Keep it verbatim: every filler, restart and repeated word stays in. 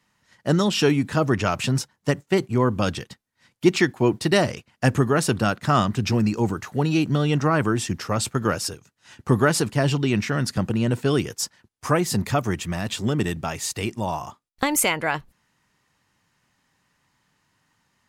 And they'll show you coverage options that fit your budget. Get your quote today at Progressive dot com to join the over twenty-eight million drivers who trust Progressive. Progressive Casualty Insurance Company and Affiliates. Price and coverage match limited by state law. I'm Sandra.